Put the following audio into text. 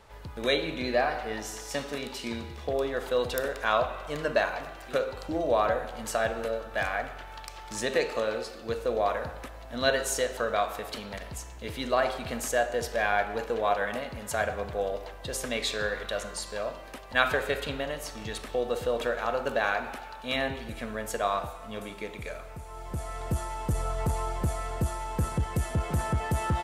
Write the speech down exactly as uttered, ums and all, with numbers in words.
The way you do that is simply to pull your filter out in the bag, put cool water inside of the bag, zip it closed with the water, and let it sit for about fifteen minutes. If you'd like, you can set this bag with the water in it inside of a bowl just to make sure it doesn't spill. And after fifteen minutes, you just pull the filter out of the bag and you can rinse it off and you'll be good to go.